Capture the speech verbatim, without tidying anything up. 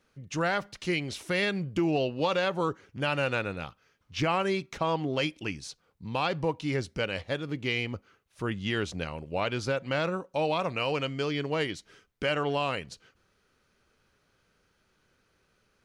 DraftKings, FanDuel, whatever. No, no, no, no, no. Johnny-come-latelys. MyBookie has been ahead of the game for years now. And why does that matter? Oh, I don't know, in a million ways. Better lines,